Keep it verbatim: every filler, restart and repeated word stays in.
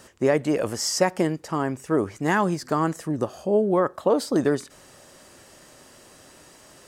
the idea of a second time through. Now he's gone through the whole work closely. There's